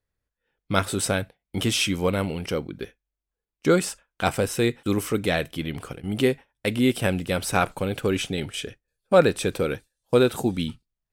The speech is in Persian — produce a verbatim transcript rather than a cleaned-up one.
مخصوصاً اینکه شیوانم اونجا بوده. جویس قفسه ظروف رو گردگیری میکنه. میگه اگه یکم دیگه هم صبر کنه طوریش نمیشه. حالت چطوره؟ خودت خوبی؟